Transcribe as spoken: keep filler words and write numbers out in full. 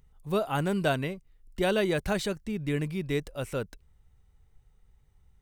व आनंदाने त्याला यथाशक्ती देणगी देत असत.